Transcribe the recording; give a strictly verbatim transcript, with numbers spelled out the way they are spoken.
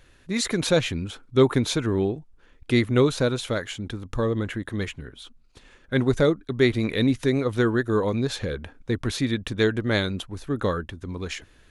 These concessions, though considerable, gave no satisfaction to the parliamentary commissioners, and without abating anything of their rigour on this head, they proceeded to their demands with regard to the militia.